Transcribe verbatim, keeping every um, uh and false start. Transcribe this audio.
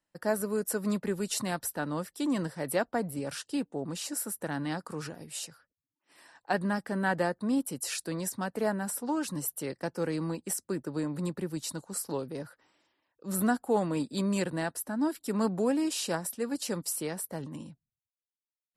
оказываются в непривычной обстановке, не находя поддержки и помощи со стороны окружающих. Однако надо отметить, что несмотря на сложности, которые мы испытываем в непривычных условиях, в знакомой и мирной обстановке мы более счастливы, чем все остальные.